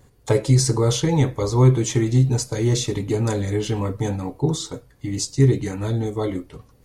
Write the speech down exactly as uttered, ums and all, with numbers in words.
Такие соглашения позволят учредить настоящий региональный режим обменного курса и ввести региональную валюту.